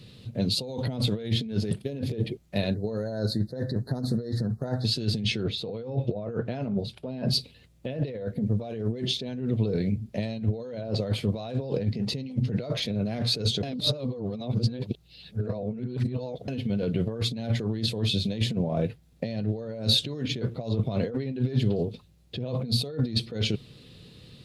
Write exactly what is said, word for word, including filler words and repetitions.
and soil conservation is a benefit, and whereas effective conservation practices ensure soil, water, animals, plants, and air can provide a rich standard of living, and whereas our survival and continued production and access to management of diverse natural resources nationwide, and whereas stewardship calls upon every individual to help conserve these precious